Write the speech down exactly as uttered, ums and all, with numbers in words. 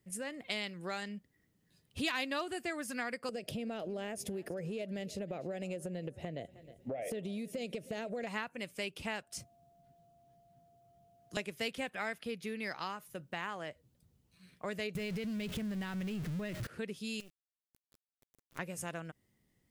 then and run. He, I know that there was an article that came out last week where he had mentioned about running as an independent. Right. So do you think if that were to happen, if they kept, like if they kept R F K Junior off the ballot, or they, they didn't make him the nominee, what, could he, I guess I don't know.